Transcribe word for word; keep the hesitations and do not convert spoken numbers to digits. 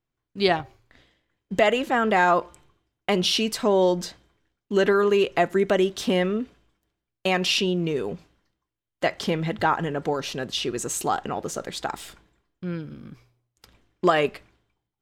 Yeah. Betty found out, and she told literally everybody Kim, and she knew that Kim had gotten an abortion and that she was a slut and all this other stuff. Mm. Like,